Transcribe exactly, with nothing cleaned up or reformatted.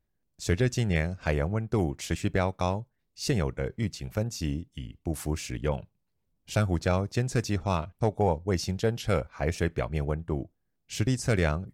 随着今年海洋温度持续飙高，现有的预警分级已不敷使用。珊瑚礁监测计划透过卫星侦测海水表面温度，实地测量